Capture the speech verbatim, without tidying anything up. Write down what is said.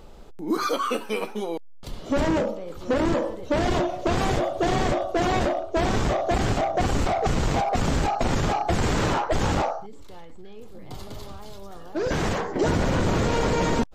This guy's neighbor, L O I O L.